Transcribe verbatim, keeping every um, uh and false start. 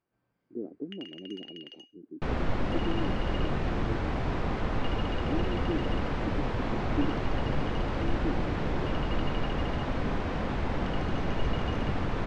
では、どんな学びがあるのかについて、